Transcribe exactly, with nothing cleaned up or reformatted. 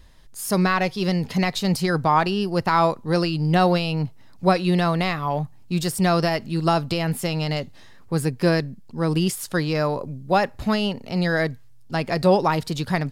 somatic even connection to your body without really knowing what you know now. You just know that you love dancing and it was a good release for you. What point in your like adult life did you kind of